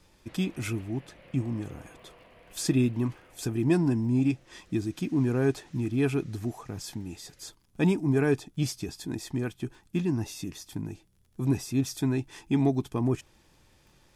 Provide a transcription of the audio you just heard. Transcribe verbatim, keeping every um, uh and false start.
Языки живут и умирают. В среднем в современном мире языки умирают не реже двух раз в месяц. Они умирают естественной смертью или насильственной. В насильственной им могут помочь